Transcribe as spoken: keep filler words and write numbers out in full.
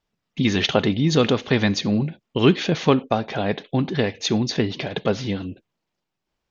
Diese Strategie sollte auf Prävention, Rückverfolgbarkeit und Reaktionsfähigkeit basieren.